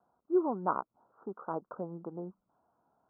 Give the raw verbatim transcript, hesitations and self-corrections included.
"You will not," she cried, clinging to me.